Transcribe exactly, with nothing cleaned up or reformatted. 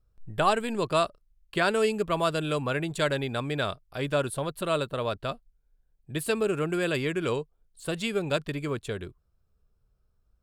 Darwin ఒక canoeing ప్రమాదంలో మరణించాడని నమ్మిన ఐదారు సంవత్సరాల తర్వాత, డిసెంబరు రెండువేల ఏడులో సజీవంగా తిరిగి వచ్చాడు.